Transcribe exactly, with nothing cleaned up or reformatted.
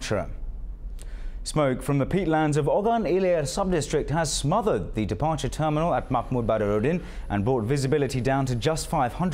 Smoke from the peatlands of Ogan Ilir sub-district has smothered the departure terminal at Mahmoud Badaruddin and brought visibility down to just five hundred